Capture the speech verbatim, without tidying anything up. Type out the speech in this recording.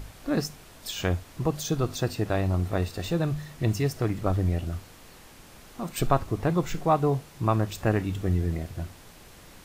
To jest trzy, bo trzy do trzeciej daje nam dwadzieścia siedem, więc jest to liczba wymierna. A w przypadku tego przykładu mamy cztery liczby niewymierne.